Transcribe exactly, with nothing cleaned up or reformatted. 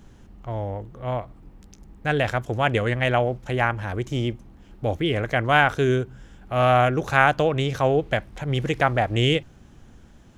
อ๋อก็นั่นแหละครับผมว่าเดี๋ยวยังไงเราพยายามหาวิธีบอกพี่เอกแล้วกันว่าคือเอ่อลูกค้าโต๊ะนี้เขาแบบถ้ามีพฤติกรรมแบบนี้